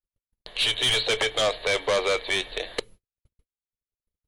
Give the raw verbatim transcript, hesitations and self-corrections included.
четыреста пятнадцатая база, ответьте.